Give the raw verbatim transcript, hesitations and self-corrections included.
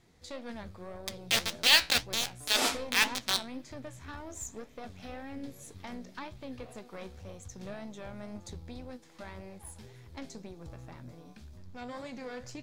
Children are growing here with us. They love coming to this house with their parents, and I think it's a great place to learn German, to be with friends, and to be with the family. Not only do our teachers